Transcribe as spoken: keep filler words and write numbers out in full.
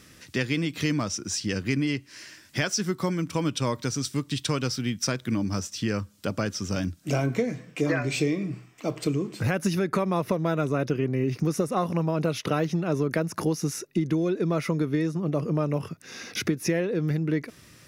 Der René Kremers ist hier. René, herzlich willkommen im Trommeltalk. Das ist wirklich toll, dass du dir die Zeit genommen hast, hier dabei zu sein. Danke, gern ja. geschehen. Absolut. Herzlich willkommen auch von meiner Seite, René. Ich muss das auch nochmal unterstreichen. Also ganz großes Idol immer schon gewesen und auch immer noch speziell im Hinblick